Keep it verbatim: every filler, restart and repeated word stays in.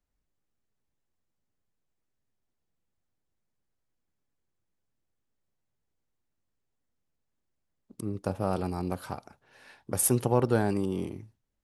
انت فعلا عندك حق. بس انت برضو يعني